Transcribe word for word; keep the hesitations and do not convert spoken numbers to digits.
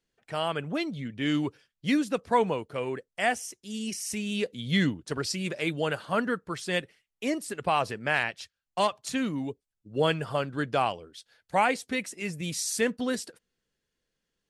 com. And when you do, use the promo code S E C U to receive a one hundred percent instant deposit match up to one hundred dollars. PrizePicks is the simplest